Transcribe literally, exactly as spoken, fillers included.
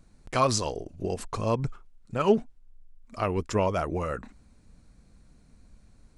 Guzzle, wolf cub. No? I withdraw that word.